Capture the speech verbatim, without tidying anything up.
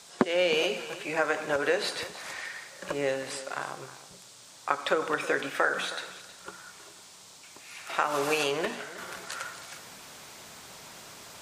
Today, if you haven't noticed, is um, October thirty-first, Halloween.